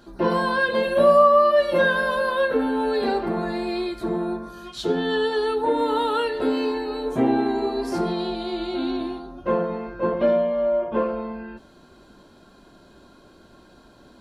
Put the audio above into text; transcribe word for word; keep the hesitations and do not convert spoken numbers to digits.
哈利路亚，荣耀归主，使我灵复兴。